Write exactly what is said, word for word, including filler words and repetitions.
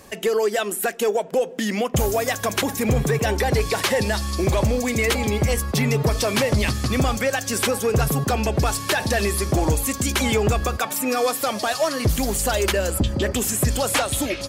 Gelo ya mzake wa Bobby moto waya kampusi mumvega ngane gahena unga muwini elini S G ni kwa chamenya ni mambela chizwezwe nga suka mbabastata ni zigolo city iyo nga backup singa wa sampai only two siders ya tusisitwa sasu